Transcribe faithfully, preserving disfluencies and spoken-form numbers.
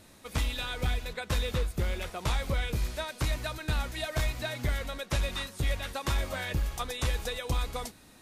I feel alright, I can tell you this, girl, that's my world. Not change, I'm not rearrange, girl, I'm tell you this shit, that's my word. I'm here, say you want come.